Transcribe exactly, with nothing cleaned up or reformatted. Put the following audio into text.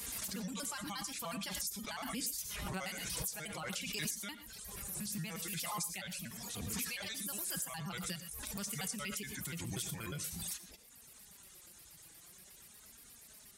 de muitas farmácias foram já estudadas isso, das Gäste müssen wir natürlich ausgleichen. Wie wäre diese Unterzahl heute, was die Nationalität betrifft?